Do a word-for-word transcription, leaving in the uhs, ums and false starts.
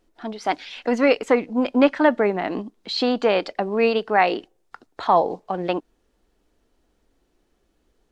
one hundred percent. It was really, so N- Nicola Bruman, she did a really great poll on LinkedIn.